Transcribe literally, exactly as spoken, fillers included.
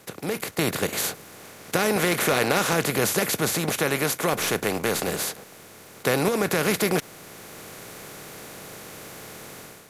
Mick Dietrichs. Dein Weg für ein nachhaltiges sechs- bis siebenstelliges Dropshipping-Business. Denn nur mit der richtigen